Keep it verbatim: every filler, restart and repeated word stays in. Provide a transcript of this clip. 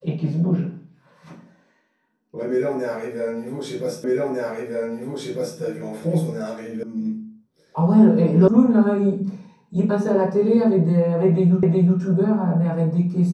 et qui se bouge. Ouais, mais là, on est arrivé à un niveau, je sais pas si... Mais là, on est arrivé à un niveau, je sais pas si t'as vu en France, on est arrivé... Ah ouais, et le clown, là, il, il est passé à la télé avec des, avec des, des youtubeurs, avec des questions.